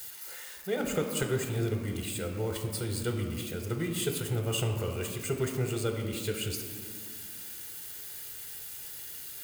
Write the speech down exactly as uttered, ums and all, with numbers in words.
No i na przykład czegoś nie zrobiliście, albo właśnie coś zrobiliście. Zrobiliście coś na waszą korzyść i przypuśćmy, że zabiliście wszystkich.